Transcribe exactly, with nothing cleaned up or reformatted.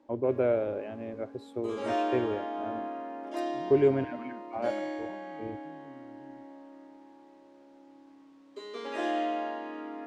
الموضوع ده يعني باحسّه مش حلو يعني كل يومين يقول لي إيه